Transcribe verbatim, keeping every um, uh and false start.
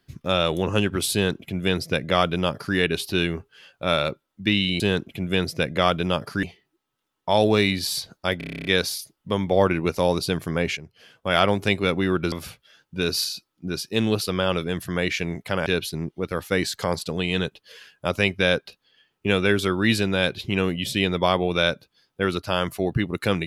uh, one hundred percent convinced that God did not create us to uh, be convinced that God did not create. Always, I guess, bombarded with all this information. Like, I don't think that we were just this this endless amount of information kind of tips and with our face constantly in it. I think that, you know, there's a reason that, you know, you see in the Bible that there was a time for people to come